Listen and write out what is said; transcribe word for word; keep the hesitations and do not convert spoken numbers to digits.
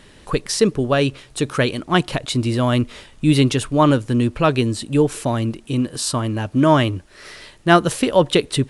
Quick, simple way to create an eye-catching design using just one of the new plugins you'll find in SignLab nine. Now, the fit object to